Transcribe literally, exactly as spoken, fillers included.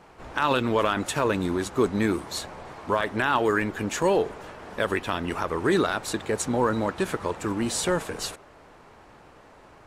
Alan, what I'm telling you is good news. Right now we're in control. Every time you have a relapse, it gets more and more difficult to resurface.